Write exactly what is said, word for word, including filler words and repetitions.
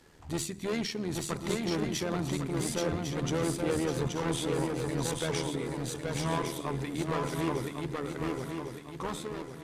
The situation is particularly challenging in certain majority areas of Kosovo, and especially north of the Ibar River.